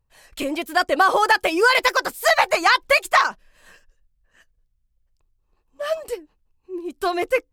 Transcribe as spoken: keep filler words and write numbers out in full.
現実だって魔法だって言われたことすべてやってきた。なんで認めて